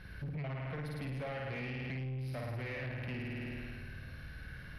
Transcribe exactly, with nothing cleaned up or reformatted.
Marcus Pizza, Dairy Queen, Subway and Key.